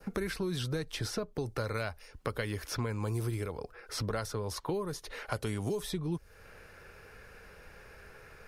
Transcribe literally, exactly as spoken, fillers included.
Пришлось ждать часа полтора, пока яхтсмен маневрировал, сбрасывал скорость, а то и вовсе глуп...